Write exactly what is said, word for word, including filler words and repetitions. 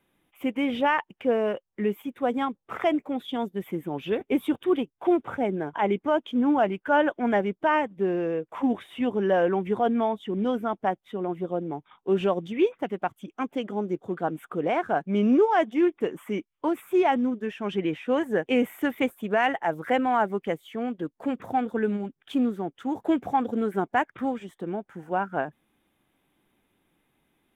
C'est déjà que le citoyen prenne conscience de ces enjeux et surtout les comprenne. À l'époque, nous, à l'école, on n'avait pas de cours sur le- l'environnement, sur nos impacts sur l'environnement. Aujourd'hui, ça fait partie intégrante des programmes scolaires, mais nous, adultes, c'est aussi à nous de changer les choses. Et ce festival a vraiment à vocation de comprendre le monde qui nous entoure, comprendre nos impacts pour justement pouvoir euh,